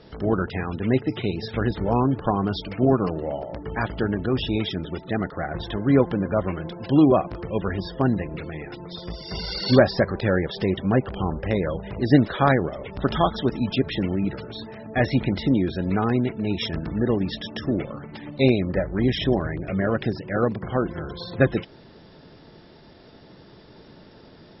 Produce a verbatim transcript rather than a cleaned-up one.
Bordertown to make the case for his long-promised border wall after negotiations with Democrats to reopen the government blew up over his funding demands. U S Secretary of State Mike Pompeo is in Cairo for talks with Egyptian leaders as he continues a nine-nation Middle East tour aimed at reassuring America's Arab partners that the